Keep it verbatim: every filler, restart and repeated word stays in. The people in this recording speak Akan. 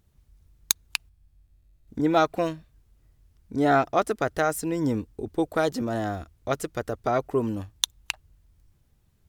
Enyimako nea ɔtse pata ase no nyim opoku agyeman a ɔtse patapaa krom no.